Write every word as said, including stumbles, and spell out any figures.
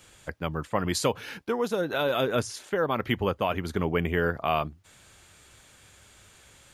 number in front of me. So there was a, a, a fair amount of people that thought he was going to win here. Um,